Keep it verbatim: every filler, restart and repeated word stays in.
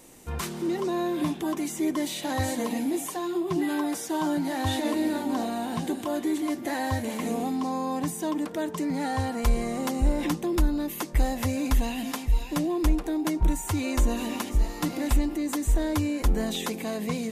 Não pode se deixar, ser missão não é só olhar. Tu podes lhe dar, o amor é sobre partilhar. Então mana fica viva, o homem também precisa de presentes e saídas, fica viva.